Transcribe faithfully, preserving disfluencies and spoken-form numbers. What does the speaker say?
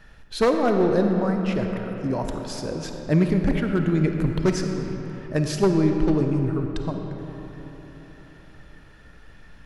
So I will end my chapter, the authoress says, and we can picture her doing it complacently and slowly pulling in her tongue.